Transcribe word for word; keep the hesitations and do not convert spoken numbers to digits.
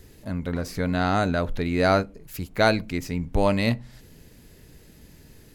en relación a la austeridad fiscal que se impone